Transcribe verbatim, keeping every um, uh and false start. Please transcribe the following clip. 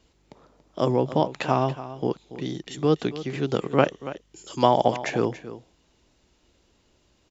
A robot car would be able to give you the right amount of thrill.